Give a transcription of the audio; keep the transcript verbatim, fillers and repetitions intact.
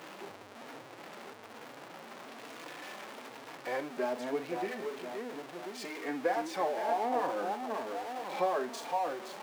And that's and what he did. What he did. See, and that's how our hearts, hearts